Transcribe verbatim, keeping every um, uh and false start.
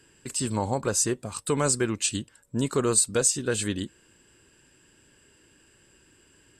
Effectivement remplacé par Thomaz Bellucci, Nikoloz Basilashvili.